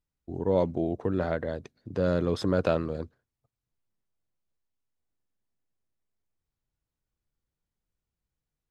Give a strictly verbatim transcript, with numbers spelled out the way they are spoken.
ورعب وكل حاجة عادي، ده لو سمعت عنه يعني.